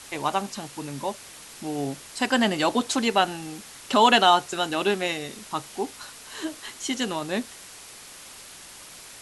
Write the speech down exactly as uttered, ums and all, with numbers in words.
와장창 보는 거. 뭐 최근에는 여고추리반 겨울에 나왔지만 여름에 봤고 시즌 원을